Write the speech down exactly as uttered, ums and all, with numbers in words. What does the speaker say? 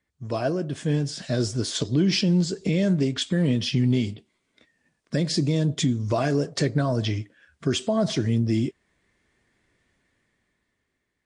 Violet Defense has the solutions and the experience you need. Thanks again to Violet Technology for sponsoring the